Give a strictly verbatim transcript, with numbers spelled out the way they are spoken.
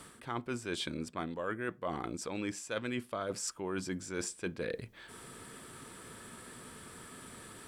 compositions by Margaret Bonds, only seventy-five scores exist today.